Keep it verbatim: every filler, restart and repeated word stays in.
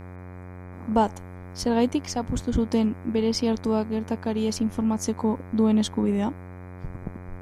Bat. Zergatik zapuztu zuten bereziartuak gertakariez informatzeko duen eskubidea?